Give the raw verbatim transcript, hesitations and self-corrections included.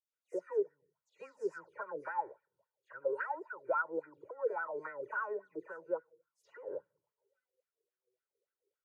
This is a common virus, and the lights of God will be poured out on mankind because of sin.